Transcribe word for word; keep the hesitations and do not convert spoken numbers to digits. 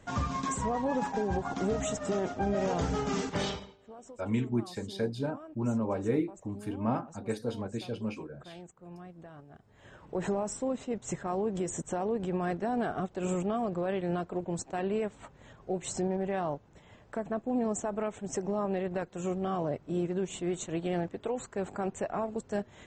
Свобода в клубах, в обществе мемориал. De mil vuit-cents setze, una nova llei confirmà aquestes mateixes mesures. О философии, психологии, социологии Майдана авторы журнала говорили на круглом столе в обществе «Мемориал». Как напомнила собравшимся главный редактор журнала и ведущая вечера Елена Петровская, в конце августа